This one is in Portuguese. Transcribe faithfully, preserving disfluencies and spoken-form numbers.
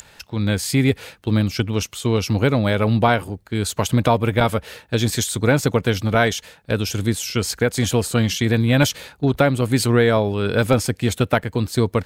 na Síria. Pelo menos duas pessoas morreram. Era um bairro que supostamente albergava agências de segurança, quartéis-generais dos serviços secretos e instalações iranianas. O Times of Israel avança que este ataque aconteceu a partir